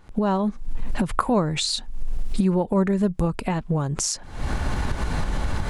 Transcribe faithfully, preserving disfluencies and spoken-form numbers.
Well, of course, you will order the book at once.